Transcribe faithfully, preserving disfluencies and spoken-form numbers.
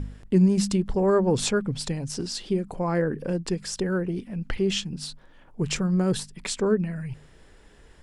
In these deplorable circumstances, he acquired a dexterity and patience which were most extraordinary.